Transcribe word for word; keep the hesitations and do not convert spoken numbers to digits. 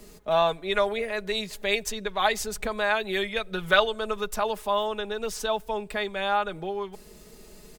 Um, you know, we had these fancy devices come out, and you know, you got the development of the telephone, and then the cell phone came out, and boy,